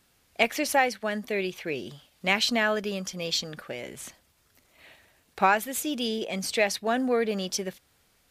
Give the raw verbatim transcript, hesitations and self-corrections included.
Exercise one thirty-three, Nationality Intonation Quiz. Pause the C D and stress one word in each of the